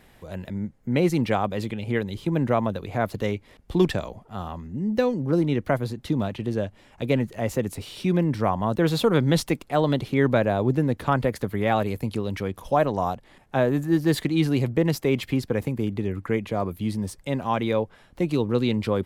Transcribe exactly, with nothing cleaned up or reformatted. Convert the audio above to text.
An amazing job, as you're going to hear in the human drama that we have today, Pluto. Um, don't really need to preface it too much. It is a, again, it, I said it's a human drama. There's a sort of a mystic element here, but uh, within the context of reality, I think you'll enjoy quite a lot. Uh, this, this could easily have been a stage piece, but I think they did a great job of using this in audio. I think you'll really enjoy